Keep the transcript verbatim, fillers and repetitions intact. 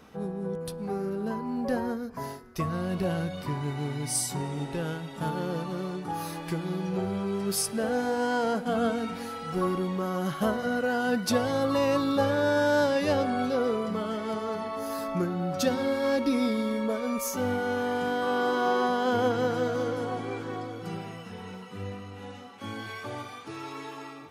Melanda tiada kesudahan, kemusnahan bermaharajalela yang lemah menjadi mangsa.